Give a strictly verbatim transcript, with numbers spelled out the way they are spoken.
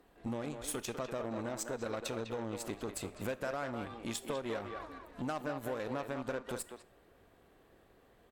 Noi, societatea românească, de la cele două instituții, veteranii, istoria, n-avem voie, n-avem drepturi